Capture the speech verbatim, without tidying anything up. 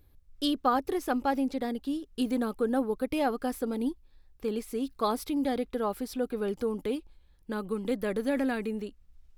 ఈ పాత్ర సంపాదించడానికి ఇది నాకున్న ఒకటే అవకాశమని తెలిసి కాస్టింగ్ డైరెక్టర్ ఆఫీసులోకి వెళ్తూంటే నా గుండె దడదడలాడింది.